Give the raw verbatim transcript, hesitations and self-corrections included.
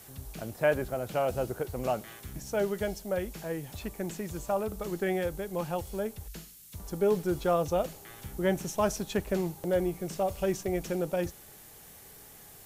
And Ted is going to show us how to cook some lunch. So we're going to make a chicken Caesar salad, but we're doing it a bit more healthily. To build the jars up, we're going to slice the chicken and then you can start placing it in the base.